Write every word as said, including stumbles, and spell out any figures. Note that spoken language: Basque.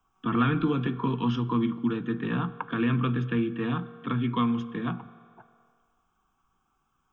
Parlamentu bateko osoko bilkura etetea, kalean protesta egitea, trafikoa moztea...